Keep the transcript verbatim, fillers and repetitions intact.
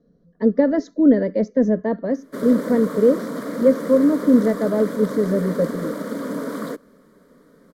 En cadascuna d'aquestes etapes, l'infant creix i es forma fins a acabar el procés educatiu.